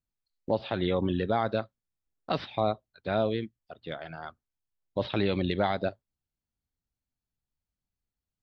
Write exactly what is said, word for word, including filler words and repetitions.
واصحى اليوم اللي بعده، اصحى اداوم ارجع انام، واصحى اليوم اللي بعده.